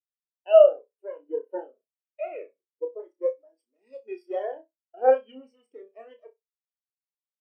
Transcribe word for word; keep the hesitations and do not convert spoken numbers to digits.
uh, from your phone. And the point that March Madness, yeah, all users can earn a